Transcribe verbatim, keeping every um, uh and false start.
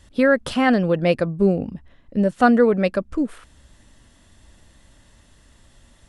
Here a cannon would make a boom, and the thunder would make a poof.